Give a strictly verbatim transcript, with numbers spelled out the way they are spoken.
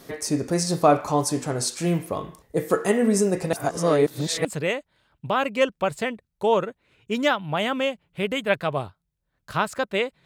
to the PlayStation five console you're trying to stream from. If for any reason the connection re bargel percent core inya mayame hedej rakaba. Khas kate